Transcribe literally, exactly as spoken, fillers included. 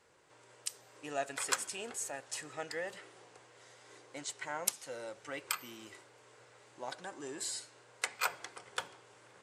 eleven sixteenths at two hundred inch pounds to break the lock nut loose.